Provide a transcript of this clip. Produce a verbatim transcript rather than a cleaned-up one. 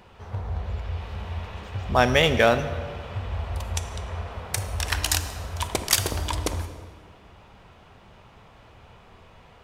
My main gun.